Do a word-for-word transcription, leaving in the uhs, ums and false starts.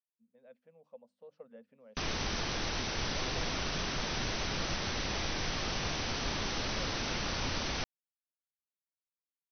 من ألفين وخمستاشر لألفين وعشرين.